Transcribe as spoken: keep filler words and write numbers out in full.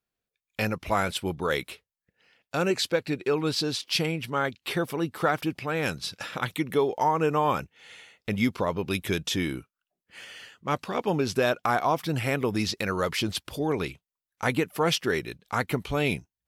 an appliance will break. Unexpected illnesses change my carefully crafted plans. I could go on and on, and you probably could too. My problem is that I often handle these interruptions poorly. I get frustrated, I complain,